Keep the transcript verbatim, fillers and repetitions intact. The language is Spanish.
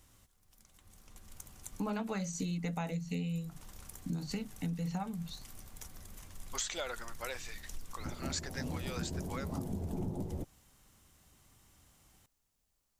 Bueno, pues si te parece, no sé, empezamos. Pues claro que me parece, con las ganas que tengo yo de este poema.